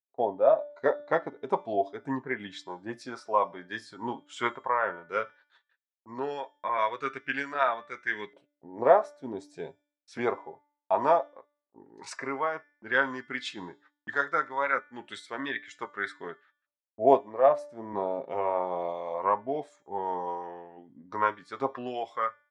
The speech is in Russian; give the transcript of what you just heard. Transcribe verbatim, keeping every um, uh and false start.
кон, да? Как, как это? Это плохо, это неприлично. Дети слабые, дети, ну, все это правильно, да? Но а, вот эта пелена вот этой вот нравственности сверху, она м, скрывает реальные причины. И когда говорят, ну, то есть в Америке что происходит? Вот, нравственно э, рабов э, гнобить, это плохо.